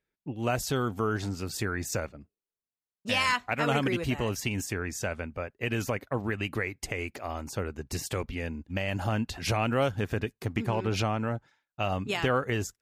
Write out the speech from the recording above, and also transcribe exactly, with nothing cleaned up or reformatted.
lesser versions of Series seven. Yeah, and I don't I know how many people that. have seen Series seven, but it is like a really great take on sort of the dystopian manhunt genre, if it, it can be mm-hmm. called a genre. Um, yeah. There is